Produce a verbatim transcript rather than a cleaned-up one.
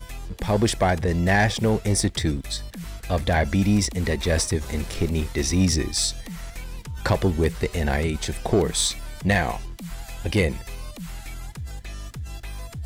published by the National Institutes of Diabetes and Digestive and Kidney Diseases, coupled with the N I H, of course. Now, again,